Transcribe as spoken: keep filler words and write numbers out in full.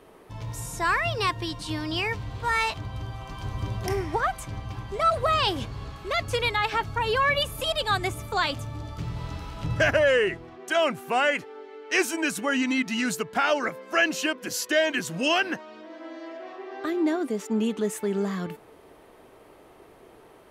Sorry, Neppy Junior, but... What? No way! Neptune and I have priority seating on this flight! Hey! Don't fight! Isn't this where you need to use the power of friendship to stand as one? I know this needlessly loud